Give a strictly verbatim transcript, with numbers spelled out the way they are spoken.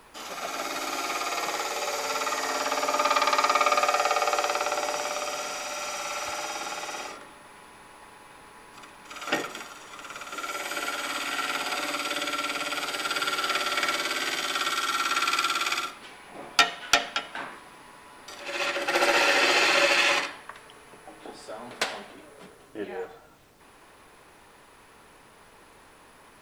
It yeah. is.